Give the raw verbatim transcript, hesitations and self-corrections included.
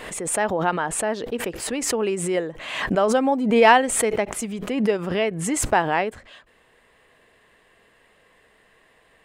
nécessaires au ramassage effectué sur les îles. Dans un monde idéal, cette activité devrait disparaître